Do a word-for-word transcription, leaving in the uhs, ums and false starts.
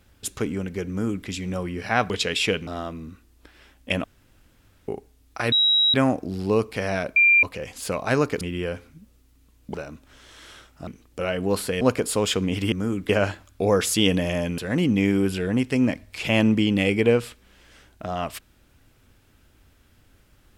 just put you in a good mood because you know you have, which I shouldn't. Um, and I don't look at, okay, so I look at media with them. Um, but I will say, look at social media, mood, yeah, or C N N, or any news or anything that can be negative. Uh,